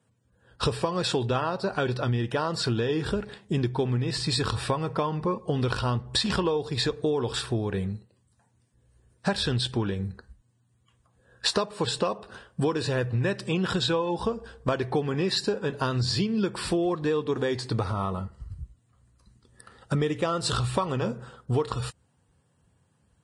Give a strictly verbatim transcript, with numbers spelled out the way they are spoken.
Gevangen soldaten uit het Amerikaanse leger in de communistische gevangenkampen ondergaan psychologische oorlogsvoering. Hersenspoeling. Stap voor stap worden ze het net ingezogen waar de communisten een aanzienlijk voordeel door weten te behalen. Amerikaanse gevangenen wordt gevangen